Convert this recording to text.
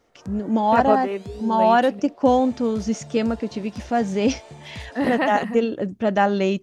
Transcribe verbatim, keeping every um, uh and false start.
Uma hora, uma hora eu te conto os esquemas que eu tive que fazer para dar, de, pra dar leite